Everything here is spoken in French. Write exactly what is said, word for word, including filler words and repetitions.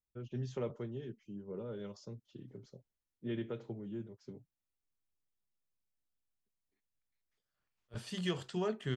Je l'ai mis sur la poignée et puis voilà, elle est enceinte qui est comme ça. Et elle est pas trop mouillée, donc c'est bon. Figure-toi que